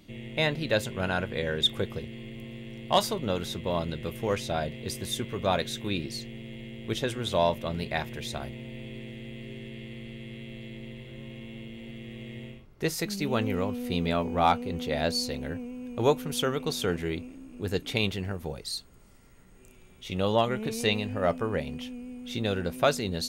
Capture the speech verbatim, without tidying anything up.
and he doesn't run out of air as quickly. Also noticeable on the before side is the supraglottic squeeze, which has resolved on the after side. This sixty-one-year-old female rock and jazz singer awoke from cervical surgery with a change in her voice. She no longer could sing in her upper range. She noted a fuzziness